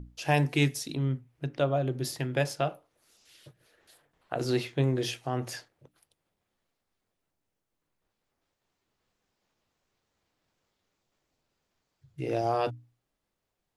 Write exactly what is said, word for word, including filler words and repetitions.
Scheint geht's ihm mittlerweile ein bisschen besser. Also ich bin gespannt. Ja,